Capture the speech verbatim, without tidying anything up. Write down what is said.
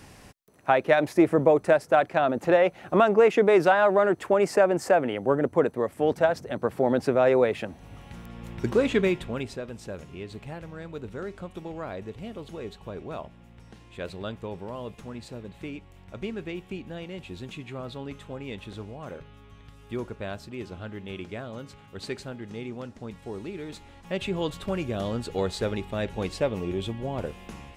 Hi, Captain Steve for Boat Test dot com, and today I'm on Glacier Bay Xyle Runner twenty-seven seventy, and we're going to put it through a full test and performance evaluation. The Glacier Bay twenty-seven seventy is a catamaran with a very comfortable ride that handles waves quite well. She has a length overall of twenty-seven feet, a beam of eight feet nine inches, and she draws only twenty inches of water. Fuel capacity is one hundred eighty gallons, or six hundred eighty-one point four liters, and she holds twenty gallons, or seventy-five point seven liters of water.